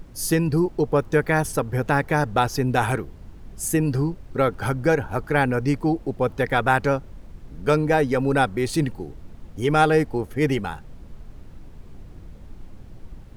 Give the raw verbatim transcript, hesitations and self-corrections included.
सिन्धु उपत्यका सभ्यताका बासिन्दाहरू सिन्धु र घग्गर हक्रा नदीको उपत्यकाबाट गङ्गा यमुना बेसिनको हिमालयको फेदीमा